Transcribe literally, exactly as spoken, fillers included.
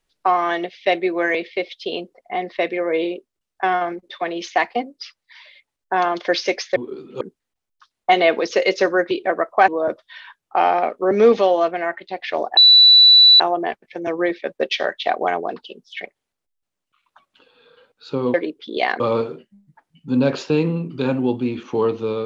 on February fifteenth and February um, twenty-second um, for six thirty. And it was, it's a review, a request of uh, removal of an architectural element from the roof of the church at one oh one King Street. So thirty p m Uh, the next thing then will be for the